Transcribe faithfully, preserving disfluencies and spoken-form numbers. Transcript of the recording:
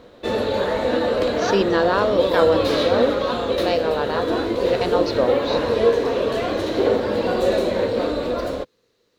Si Nadal cau en dijous, plega l'arada i ven els bous.